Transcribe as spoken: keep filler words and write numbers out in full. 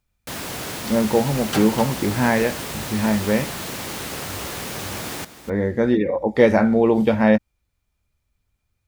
Nên cũng không một triệu, khoảng một triệu hai á, một triệu hai vé. Vậy cái gì ok thì anh mua luôn cho hai.